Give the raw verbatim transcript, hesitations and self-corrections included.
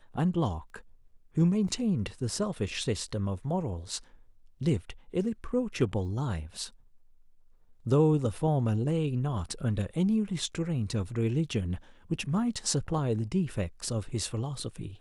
and Locke, who maintained the selfish system of morals, lived irreproachable lives. Though the former lay not under any restraint of religion which might supply the defects of his philosophy,